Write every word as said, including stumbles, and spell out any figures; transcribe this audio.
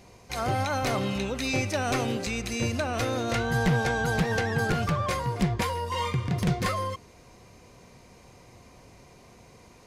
मुरी जाम जिदिना